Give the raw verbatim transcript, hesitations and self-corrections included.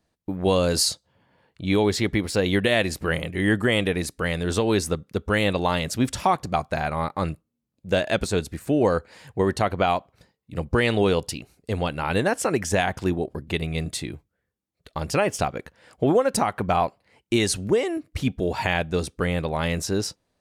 was, you always hear people say your daddy's brand or your granddaddy's brand. There's always the, the brand alliance. We've talked about that on, on the episodes before where we talk about, you know, brand loyalty and whatnot. And that's not exactly what we're getting into on tonight's topic. What we want to talk about is when people had those brand alliances,